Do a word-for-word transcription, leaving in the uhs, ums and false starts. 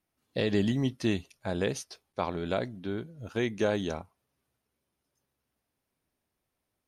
Elle est limitée à l'est par le lac de Réghaïa.